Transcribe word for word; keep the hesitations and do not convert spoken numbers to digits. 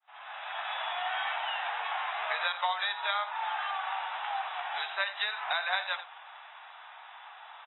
إذا باوليتا يسجل الهدف.